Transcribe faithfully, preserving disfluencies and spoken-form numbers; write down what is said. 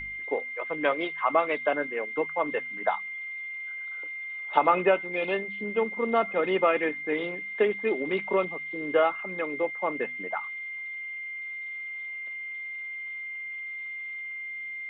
그리고 여섯 명이 사망했다는 내용도 포함됐습니다. 사망자 중에는 신종 코로나 변이 바이러스인 스텔스 오미크론 확진자 한 명도 포함됐습니다.